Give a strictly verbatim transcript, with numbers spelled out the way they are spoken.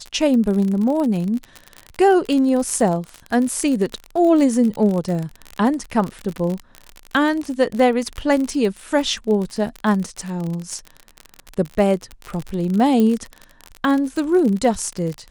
chamber in the morning, go in yourself and see that all is in order and comfortable, and that there is plenty of fresh water and towels, the bed properly made, and the room dusted.